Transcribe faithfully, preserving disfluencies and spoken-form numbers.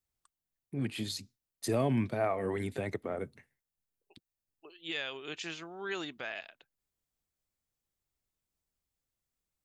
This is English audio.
which is dumb power when you think about it. Yeah, which is really bad.